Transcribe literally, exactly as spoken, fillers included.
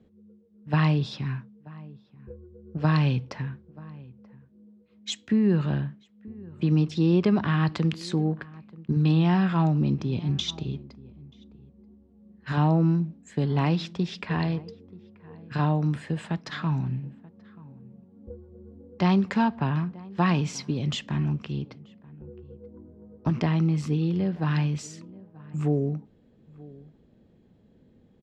weicher, weiter. Spüre, wie mit jedem Atemzug mehr Raum in dir entsteht. Raum für Leichtigkeit, Raum für Vertrauen. Dein Körper weiß, wie Entspannung geht. Und deine Seele weiß, wo.